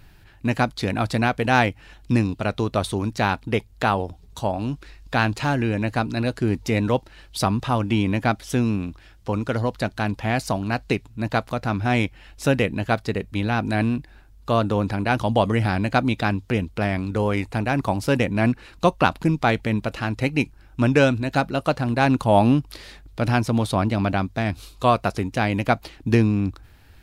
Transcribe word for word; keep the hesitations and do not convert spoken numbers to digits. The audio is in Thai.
นะครับเฉือนเอาชนะไปได้หนึ่งประตูต่อศูนย์จากเด็กเก่าของการท่าเรือนะครับนั่นก็คือเจนรบสำเภาดีนะครับซึ่งผลกระทบจากการแพ้สองนัดติดนะครับก็ทำให้เสด็จนะครับเจเด็ดมีลาภนั้นก็โดนทางด้านของบอร์ดบริหารนะครับมีการเปลี่ยนแปลงโดยทางด้านของเสด็จนั้นก็กลับขึ้นไปเป็นประธานเทคนิคเหมือนเดิมนะครับแล้วก็ทางด้านของประธานสโมสรอย่างมาดามแป้งก็ตัดสินใจนะครับดึง